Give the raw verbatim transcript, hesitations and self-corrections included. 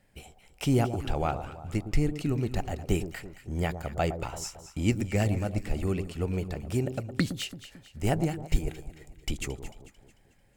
Kia Utawala, the ter kilometer a dek nyaka bypass. Yid gari madhi Kayole kilometer gin a beach. The other ter tichopo.